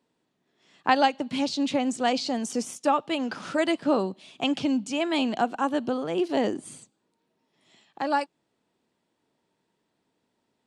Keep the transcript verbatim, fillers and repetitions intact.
I like the Passion Translation. So stop being critical and condemning of other believers. I like